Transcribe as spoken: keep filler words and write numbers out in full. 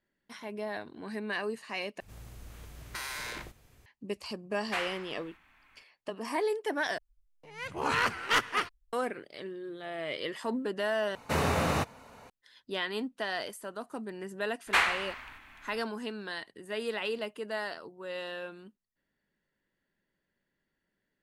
حاجة مهمة قوي في حياتك بتحبها يعني قوي. طب هل انت بقى اختار ال- الحب ده؟ يعني انت الصداقة بالنسبة لك في الحياة حاجة مهمة زي العيلة كده و...